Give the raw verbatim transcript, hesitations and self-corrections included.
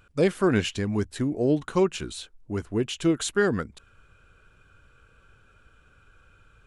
They furnished him with two old coaches with which to experiment.